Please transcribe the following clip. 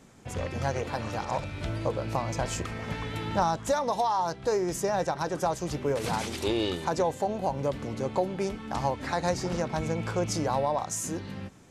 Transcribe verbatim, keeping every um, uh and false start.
等一下可以看一下，哦，二本放了下去。那这样的话，对于实验来讲，他就知道初期不会有压力，嗯，他就疯狂的补着工兵，然后开开心心的攀升科技，然后瓦瓦斯。